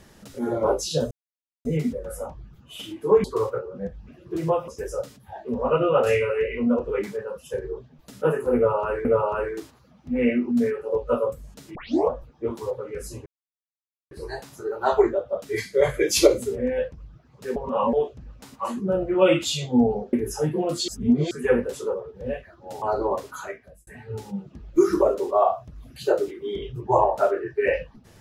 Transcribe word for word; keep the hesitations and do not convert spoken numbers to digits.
あっちじゃんねえみたいなさ、ひどい人だったからね。本当にマークしてさ、でもマラドーナの映画でいろんなことが有名になってきたけど、なぜ彼がああいうああいうね運命をたどったかっていうのはよくわかりやすいですよね。それがナポリだったっていうのが一番ですね。でもな、もうあんなに弱いチームを最高のチームに作り上げた人だからね。マラドーナの彼ですね。うん、ブフバルトが来た時にご飯を食べてて、